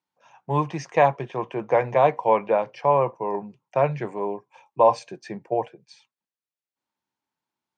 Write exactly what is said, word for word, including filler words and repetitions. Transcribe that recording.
moved its capital to Gangaikonda Cholapur, Thanjavur lost its importance.